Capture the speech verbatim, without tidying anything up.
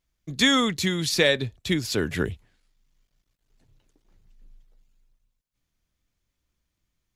due to said tooth surgery.